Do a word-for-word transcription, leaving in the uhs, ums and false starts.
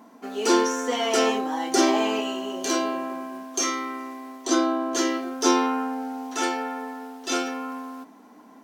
You say my name.